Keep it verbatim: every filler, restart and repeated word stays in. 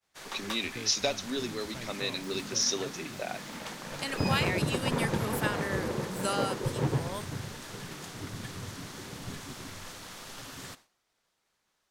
community. So that's really where we come in and really facilitate that. And why are you and your co-founder the people?